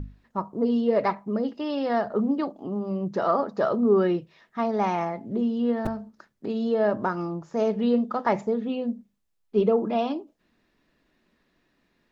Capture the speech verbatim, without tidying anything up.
hoặc đi đặt mấy cái ờ, ứng dụng chở chở người, hay là đi ờ, đi ờ, bằng xe riêng có tài xế riêng thì đâu đáng.